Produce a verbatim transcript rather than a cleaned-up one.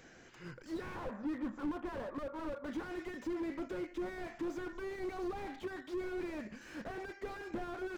Yes, you can look at it. Look, look, they're trying to get to me, but they can't because they're being electrocuted, and the gunpowder